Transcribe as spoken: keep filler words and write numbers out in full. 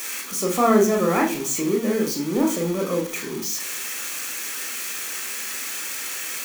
So far as ever I can see, there is nothing but oak trees.